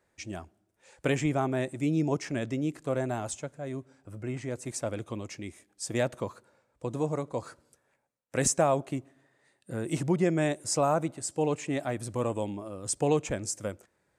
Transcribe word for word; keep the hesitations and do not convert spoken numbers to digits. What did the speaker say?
Prežívame výnimočné dni, ktoré nás čakajú v blížiacich sa veľkonočných sviatkoch. Po dvoch rokoch prestávky ich budeme sláviť spoločne aj v zborovom spoločenstve.